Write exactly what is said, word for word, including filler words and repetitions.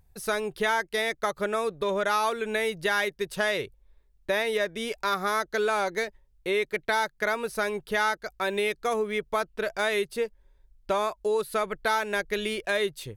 सङ्ख्याकेँ कखनहु दोहराओल नहि जायत छै, तेँ यदि अहाँक लग एक टा क्रम सङ्ख्याक अनेकहु विपत्र अछि तँ ओ सबटा नकली अछि।